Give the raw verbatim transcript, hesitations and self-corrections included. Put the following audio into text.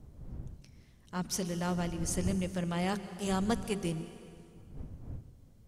आप सल्लल्लाहु अलैहि वसल्लम ने फरमाया, क़यामत के दिन